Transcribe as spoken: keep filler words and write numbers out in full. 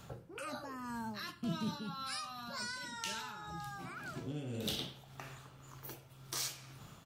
Apple. Apple. Good job. Good.